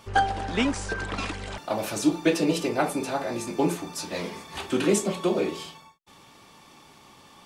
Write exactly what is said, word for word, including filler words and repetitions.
Links. Aber versuch bitte nicht den ganzen Tag an diesen Unfug zu denken. Du drehst noch durch.